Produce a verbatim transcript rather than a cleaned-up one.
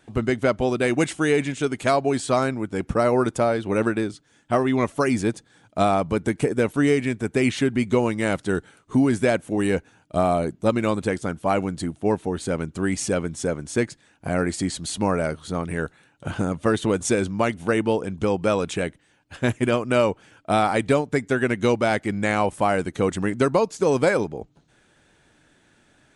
Open Big Fat Poll today. Which free agent should the Cowboys sign? Would they prioritize, whatever it is, however you want to phrase it. Uh, but the the free agent that they should be going after, who is that for you? Uh, let me know on the text line, five one two, four four seven, three seven seven six. I already see some smart ass on here. Uh, first one says Mike Vrabel and Bill Belichick. I don't know. Uh, I don't think they're going to go back and now fire the coach. They're both still available.